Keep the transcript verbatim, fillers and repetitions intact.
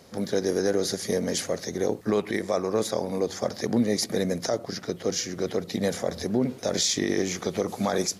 punctele de vedere o să fie meci foarte greu. Lotul e valoros, au un lot foarte bun, experimentat, cu jucători și jucători tineri foarte buni, dar și jucători cu mare experiență